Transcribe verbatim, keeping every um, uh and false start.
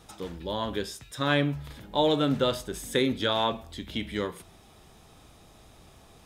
the longest time. All of them does the same job to keep your